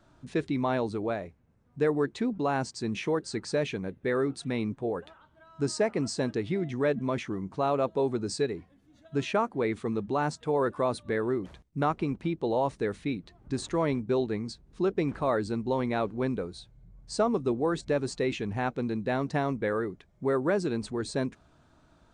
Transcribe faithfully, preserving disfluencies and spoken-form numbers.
fifty miles away. There were two blasts in short succession at Beirut's main port. The second sent a huge red mushroom cloud up over the city. The shockwave from the blast tore across Beirut, knocking people off their feet, destroying buildings, flipping cars and blowing out windows. Some of the worst devastation happened in downtown Beirut, where residents were sent